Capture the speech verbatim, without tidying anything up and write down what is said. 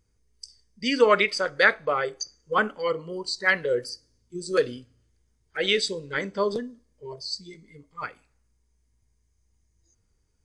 These audits are backed by one or more standards, usually I S O nine thousand or C M M I.